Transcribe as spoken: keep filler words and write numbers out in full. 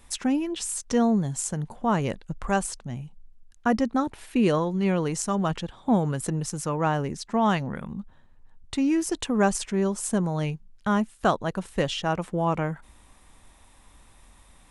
Strange stillness and quiet oppressed me. I did not feel nearly so much at home as in Missus O'Reilly's drawing-room. To use a terrestrial simile, I felt like a fish out of water.